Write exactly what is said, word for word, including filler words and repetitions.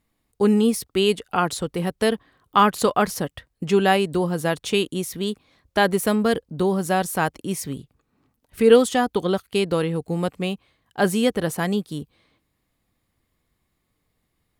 انیس page آٹھ سو تہتر آٹھ سو اٹھسٹھ جولائی دو ہزار چھ عیسوی تا دسمبر دو ہزار ساتھ عیسوی فیروز شاہ تغلق کے دور حکومت میں اذیت رسانی کی